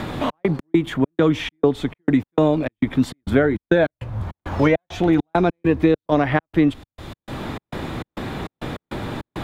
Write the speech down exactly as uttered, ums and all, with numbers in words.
high breach window shield security film. As you can see, it's very thick. We actually laminated this on a half inch